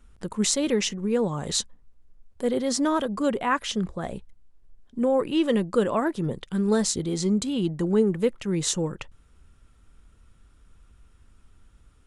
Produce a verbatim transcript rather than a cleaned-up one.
The Crusader should realize that it is not a good action play, nor even a good argument unless it is indeed the winged victory sort.